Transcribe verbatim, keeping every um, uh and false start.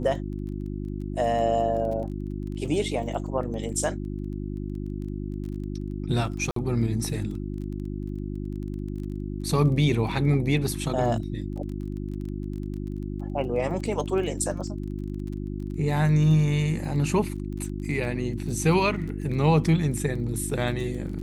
ده آه كبير يعني اكبر من الانسان؟ لا مش اكبر من الانسان، لا بس هو كبير، هو حجمه كبير بس مش اكبر من آه الانسان. حلو، يعني ممكن يبقى طول الانسان مثلا؟ يعني انا شفت يعني في صور ان هو طول الانسان، بس يعني